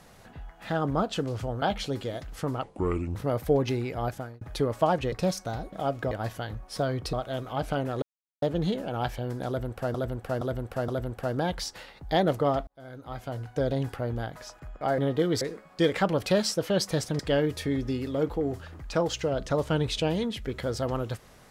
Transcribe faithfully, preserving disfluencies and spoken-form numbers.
how much of a performance I actually get from upgrading from a four G iPhone to a five G. To test that, I've got an iPhone. So to an iPhone eleven here, an iPhone eleven Pro, eleven Pro, eleven Pro, eleven Pro Max, and I've got an iPhone thirteen Pro Max. What I'm going to do is did a couple of tests. The first test I'm going to go to the local Telstra telephone exchange because I wanted to